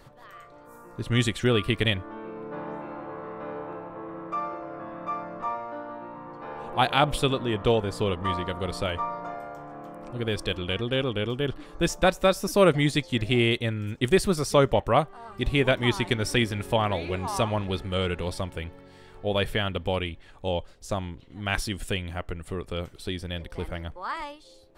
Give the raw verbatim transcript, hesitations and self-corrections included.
This music's really kicking in. I absolutely adore this sort of music, I've got to say. Look at this, diddle diddle diddle diddle diddle. This that's that's the sort of music you'd hear in, if this was a soap opera, you'd hear that music in the season final when someone was murdered or something, or they found a body, or some massive thing happened for the season end cliffhanger.